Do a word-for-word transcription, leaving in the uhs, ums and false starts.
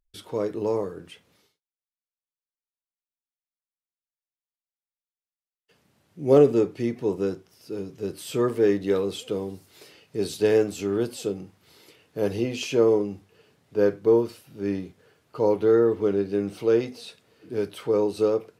is quite large. One of the people that uh, that surveyed Yellowstone is Dan Zuritzen, and he's shown that both the caldera, when it inflates, it swells up,